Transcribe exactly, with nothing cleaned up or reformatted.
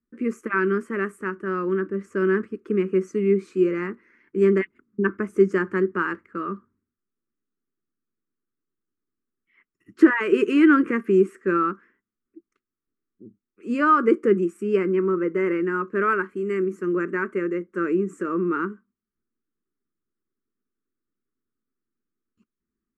Più strano sarà stata una persona che che mi ha chiesto di uscire e di andare a una passeggiata al parco. Cioè, i io non capisco. Io ho detto di sì, andiamo a vedere, no, però alla fine mi son guardata e ho detto: "Insomma".